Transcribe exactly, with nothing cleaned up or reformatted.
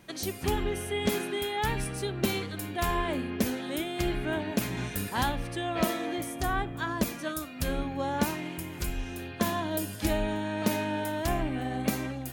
And she promises the yes to me, and I believe her. After all this time, I don't know why.